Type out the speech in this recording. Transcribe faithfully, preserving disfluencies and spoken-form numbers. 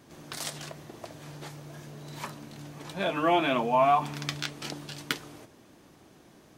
Hadn't run in a while.